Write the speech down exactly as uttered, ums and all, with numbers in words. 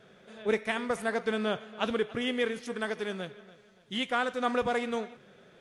ഒരു ക്യാമ്പസിനകത്ത് നിന്ന്, അതും ഒരു പ്രീമിയർ ഇൻസ്റ്റിറ്റ്യൂട്ടിനകത്ത് നിന്ന്. ഈ കാലത്ത് നമ്മൾ പറയുന്നു